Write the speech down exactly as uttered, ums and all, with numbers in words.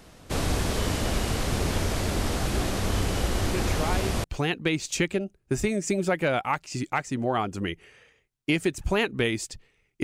Try plant-based chicken. The thing seems like an oxy- oxymoron to me. If it's plant-based,